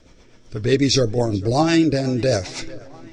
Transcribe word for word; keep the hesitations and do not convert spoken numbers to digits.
The babies are born blind and deaf.